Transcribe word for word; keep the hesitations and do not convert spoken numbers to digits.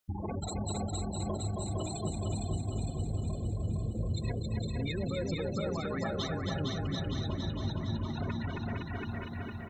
Inverse thermal reaction.